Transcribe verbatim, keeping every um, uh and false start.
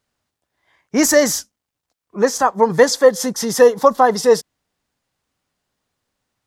He says, let's start from verse forty-six. He say, forty-five, he says,